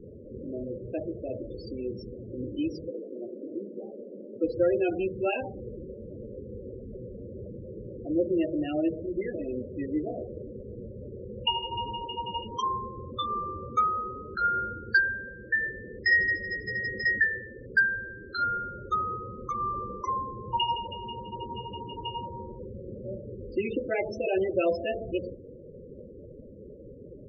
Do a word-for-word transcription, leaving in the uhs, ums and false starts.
And then the second flat that you see is in the D space, and that's the E flat. So starting on B flat, I'm looking at the melody from here, and here we go. So you should practice that on your bell set. Just